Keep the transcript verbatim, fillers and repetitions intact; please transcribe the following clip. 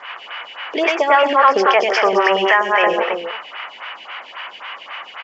Please tell me how to get to Medan Bay.